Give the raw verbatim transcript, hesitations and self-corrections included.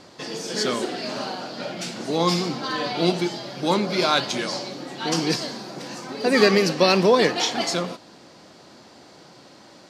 So, buon, buon, buon viaggio. I think that means bon voyage. I think so.